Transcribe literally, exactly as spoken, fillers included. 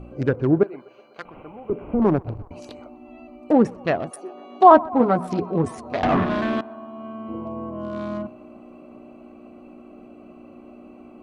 I da te uverim kako sam uvek samo na tebe mislio. Uspeo si. Potpuno si uspeo.